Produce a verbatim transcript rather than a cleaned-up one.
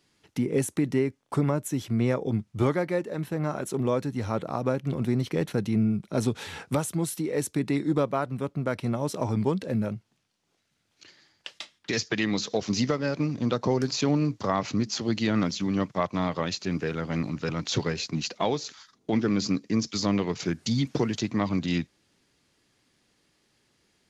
Die S P D kümmert sich mehr um Bürgergeldempfänger als um Leute, die hart arbeiten und wenig Geld verdienen. Also was muss die S P D über Baden-Württemberg hinaus auch im Bund ändern? Die S P D muss offensiver werden in der Koalition, brav mitzuregieren. Als Juniorpartner reicht den Wählerinnen und Wählern zu Recht nicht aus. Und wir müssen insbesondere für die Politik machen, die